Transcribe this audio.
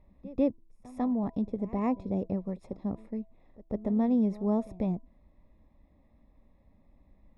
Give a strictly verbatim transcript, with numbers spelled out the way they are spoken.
"Dip somewhat into the bag today, Edward," said Humphrey, "but the money is well spent."